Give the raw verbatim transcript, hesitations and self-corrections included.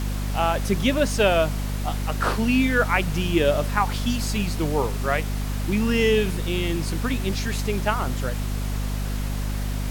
uh, to give us a, a clear idea of how he sees the world, right? We live in some pretty interesting times right now.